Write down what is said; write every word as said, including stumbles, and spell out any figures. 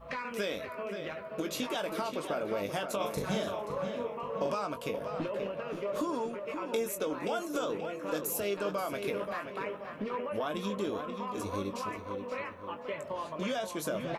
thing, which he got accomplished, by the way, hats off to him, Obamacare. Who is the one vote that saved Obamacare? Why did he do it? Because he hated Trump. You ask yourself,